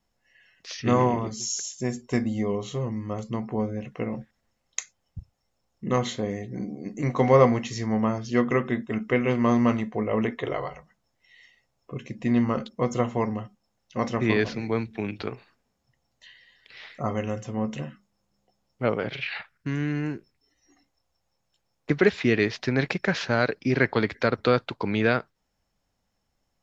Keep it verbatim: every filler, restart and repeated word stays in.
No, Sí, es, es tedioso, más no poder, pero no sé, incomoda muchísimo más. Yo creo que el pelo es más manipulable que la barba, porque tiene ma- otra forma, otra sí, forma es un de... buen punto. A ver, lánzame otra. A ver. mm, ¿Qué prefieres? ¿Tener que cazar y recolectar toda tu comida